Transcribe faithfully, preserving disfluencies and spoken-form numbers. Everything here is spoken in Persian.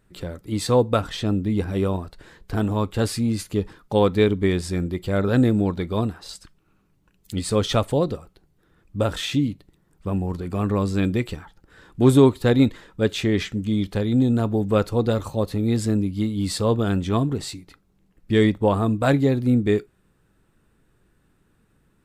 کرد. عیسی بخشنده حیات تنها کسی است که قادر به زنده کردن مردگان است. عیسی شفا داد، بخشید و مردگان را زنده کرد. بزرگترین و چشمگیرترین نبوت‌ها در خاتمه زندگی عیسی به انجام رسید. بیایید با هم برگردیم به